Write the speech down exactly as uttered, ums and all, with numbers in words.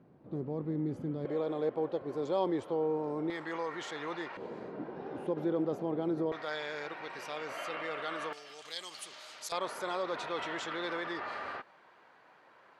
U borbi mislim da je bila jedna lepa utakmica. Žao mi je što nije bilo više ljudi, s obzirom da smo organizovali, da je Rukometni savez Srbije organizovao u Obrenovcu. Stvarno se nadao da će doći više ljudi da vidi